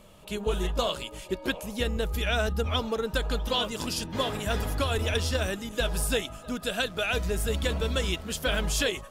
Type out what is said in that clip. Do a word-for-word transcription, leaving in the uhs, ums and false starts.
يولي طاغي يثبت لي ان في عهد معمر انت كنت راضي. خش دماغي هذا افكاري عالجاهل اللي لابس زي دوته هلبة عقله زي كلبه ميت مش فاهم شي.